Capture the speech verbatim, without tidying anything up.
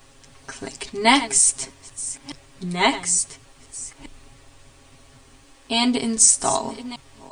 Click Next, Next, and Install.